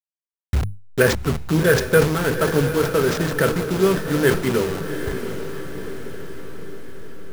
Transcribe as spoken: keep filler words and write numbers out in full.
La estructura externa está compuesta de seis capítulos y un epílogo.